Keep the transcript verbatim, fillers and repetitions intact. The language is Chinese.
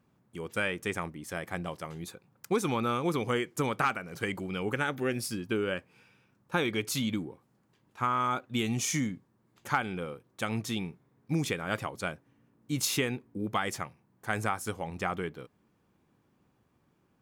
有在这场比赛看到张育成。为什么呢？为什么会这么大胆的推估呢？我跟他不认识，对不对？他有一个记录、哦，他连续看了将近目前啊要挑战一千五百场堪萨斯皇家队的